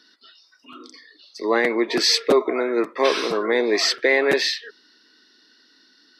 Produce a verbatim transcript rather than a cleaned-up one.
The languages spoken in the department are mainly Spanish.